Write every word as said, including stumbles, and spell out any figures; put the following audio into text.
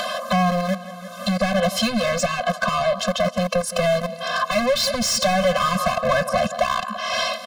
Um, you've gotten a few years out of college, which I think is good. I wish we started off at work like that.